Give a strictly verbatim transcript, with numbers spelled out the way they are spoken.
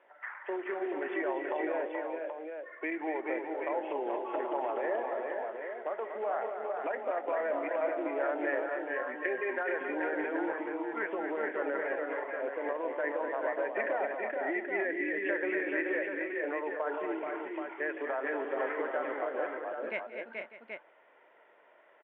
中兄，你们需要超越背部的少数情况嘛嘞？နောက်တစ်ခုကလိုက်ပါသွားတဲ့မိသားစုများနဲ့ဒီသိသိထားတဲ့လူငယ်တွေကိုတွေ့ဆုံပွဲဆိုလည်းကျွန်တော်တို့တိုက်တွန်းထားပါတယ်အဓိကအဓိကရေးပြည့်တဲ့ဒီအချက်ကလေးလေးနဲ့ကျွန်တော်တို့ပါရှိတယ်ဆိုတာလေးကိုကျွန်တော်ပြောချင်ပါတယ်ဟုတ်ကဲ့ဟုတ်ကဲ့ဟုတ်ကဲ့